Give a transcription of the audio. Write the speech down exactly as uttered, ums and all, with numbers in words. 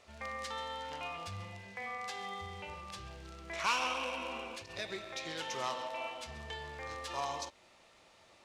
Count every teardrop that falls